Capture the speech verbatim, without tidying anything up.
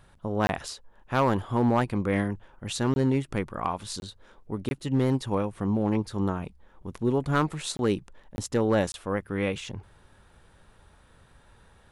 Alas, how unhomelike and barren are some of the newspaper offices where gifted men toil from morning till night, with little time for sleep and still less for recreation.